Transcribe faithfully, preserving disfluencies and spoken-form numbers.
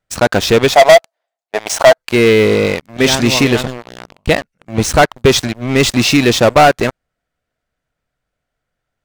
משחק קשה בשבת, ומשחק משלישי לשבת. כן, משחק משלישי לשבת.